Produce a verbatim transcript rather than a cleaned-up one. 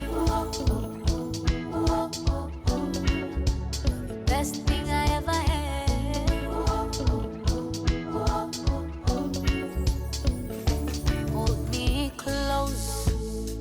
Best thing I ever had. Hold me close.